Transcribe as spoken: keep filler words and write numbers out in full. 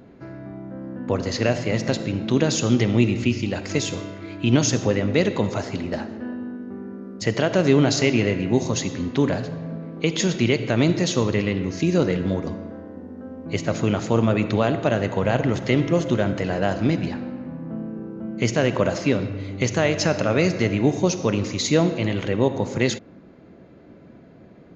Por desgracia, estas pinturas son de muy difícil acceso y no se pueden ver con facilidad. Se trata de una serie de dibujos y pinturas hechos directamente sobre el enlucido del muro. Esta fue una forma habitual para decorar los templos durante la Edad Media. Esta decoración está hecha a través de dibujos por incisión en el revoco fresco